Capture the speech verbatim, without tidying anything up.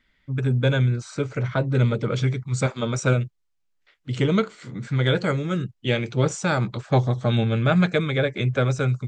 بتتبنى من الصفر لحد لما تبقى شركة مساهمة مثلا. بيكلمك في في مجالات عموما، يعني توسع افاقك عموما مهما كان مجالك. انت مثلا